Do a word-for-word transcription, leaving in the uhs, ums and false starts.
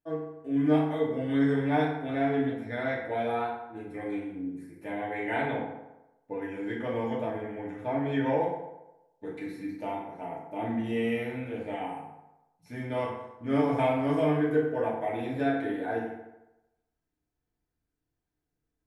una, o como dice, una, una alimentación adecuada dentro del sistema vegano. Porque yo sí conozco también muchos amigos, pues que sí están, o sea, están bien, o sea, sí, no, no, o sea, no solamente por apariencia que hay.